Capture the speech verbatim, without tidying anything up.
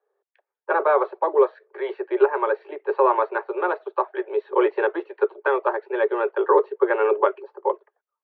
Tänapäevase pagulaskriisi tõid lähemale Slite sadamas nähtud mälestustahvlid, mis olid sinna püstitatud tänutäheks neljakümnendatel Rootsi põgenenud baltlaste poolt.